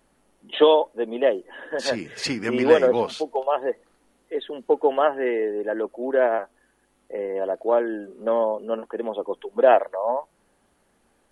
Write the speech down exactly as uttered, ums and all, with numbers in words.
Yo de Milei. Sí, sí, de Milei, bueno, vos. Es un poco más de, es un poco más de, de la locura eh, a la cual no, no nos queremos acostumbrar, ¿no?